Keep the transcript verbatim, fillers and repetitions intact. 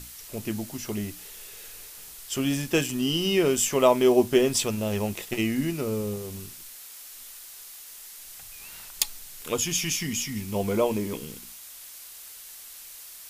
je comptais beaucoup sur les, sur les États-Unis, euh, sur l'armée européenne si on arrive à en créer une. euh. Ah si, si, si, si. Non, mais là, on est, on,